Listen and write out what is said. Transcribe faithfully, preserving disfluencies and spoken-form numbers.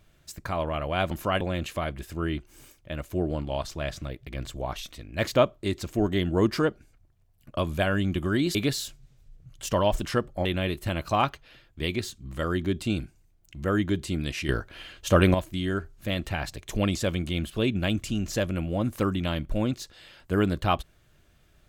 It's the Colorado Ave on Friday, Avalanche five to three, and a four one loss last night against Washington. Next up, it's a four-game road trip of varying degrees. Vegas, start off the trip on Monday night at ten o'clock. Vegas, very good team. Very good team this year. Starting off the year, fantastic. twenty-seven games played, nineteen seven and one, thirty-nine points. They're in the top